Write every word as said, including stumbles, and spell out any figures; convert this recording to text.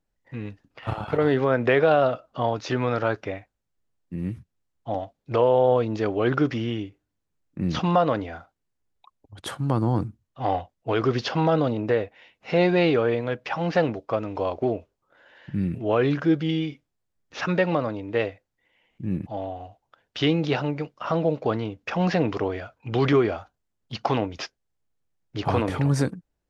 음. 그러면 아, 이번엔 내가 어, 질문을 할게. 음, 어, 너 이제 월급이 음, 천만 원이야. 천만 원. 어, 월급이 천만 원인데 해외여행을 평생 못 가는 거하고 음, 월급이 삼백만 원인데 음. 어, 비행기 항공, 항공권이 평생 무료야. 무료야. 이코노미, 아, 이코노미로. 평생.